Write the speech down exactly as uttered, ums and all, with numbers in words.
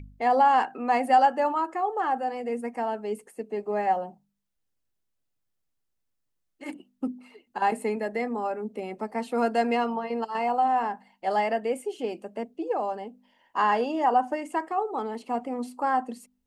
Ela, mas ela deu uma acalmada, né, desde aquela vez que você pegou ela. Ai, você ainda demora um tempo. A cachorra da minha mãe lá, ela, ela era desse jeito, até pior, né? Aí ela foi se acalmando. Acho que ela tem uns quatro,